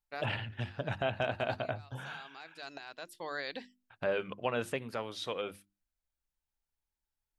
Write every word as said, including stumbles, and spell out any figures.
Yeah, Sam, I've done that. That's horrid. Um, one of the things I was sort of